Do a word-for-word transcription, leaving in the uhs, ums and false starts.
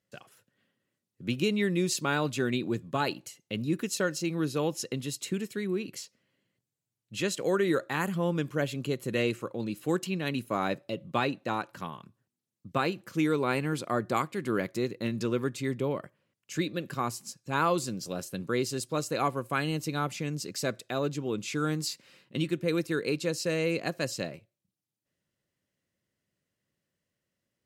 Begin your new smile journey with Byte, and you could start seeing results in just two to three weeks. Just order your at-home impression kit today for only fourteen ninety-five at byte dot com. Byte clear aligners are doctor-directed and delivered to your door. Treatment costs thousands less than braces, plus they offer financing options, accept eligible insurance, and you could pay with your H S A, F S A.